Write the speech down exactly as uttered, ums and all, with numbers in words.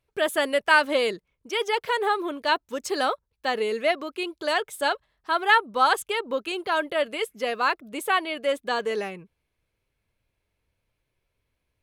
प्रसन्नता भेल जे जखन हम हुनका पुछलहुँ तँ रेलवे बुकिंग क्लर्क सभ हमरा बसकेँ बुकिंग काउंटर दिस जयबाक दिशा निर्देश दऽ देलनि।